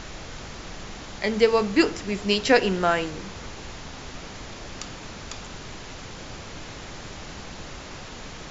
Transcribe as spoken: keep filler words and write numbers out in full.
and they were built with nature in mind.